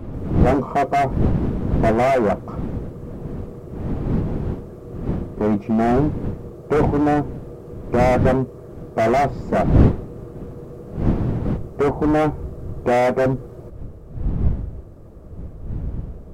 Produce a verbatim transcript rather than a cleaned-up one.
Yanchata Talayak. Page nine. Tuhna Dagan Talasa. Tuhna Dagan